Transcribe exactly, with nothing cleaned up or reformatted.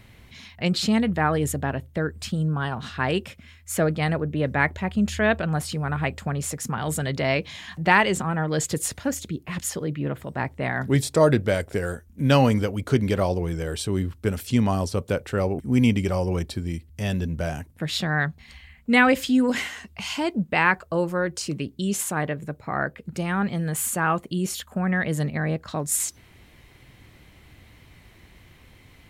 Enchanted Valley is about a thirteen-mile hike. So again, it would be a backpacking trip unless you want to hike twenty-six miles in a day. That is on our list. It's supposed to be absolutely beautiful back there. We started back there knowing that we couldn't get all the way there. So we've been a few miles up that trail, but we need to get all the way to the end and back. For sure. Now, if you head back over to the east side of the park, down in the southeast corner is an area called